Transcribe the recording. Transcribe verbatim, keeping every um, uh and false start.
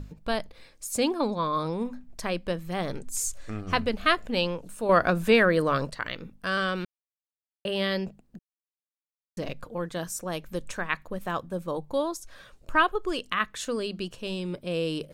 But sing-along type events mm-hmm. have been happening for a very long time. Um, and music, or just like the track without the vocals, probably actually became a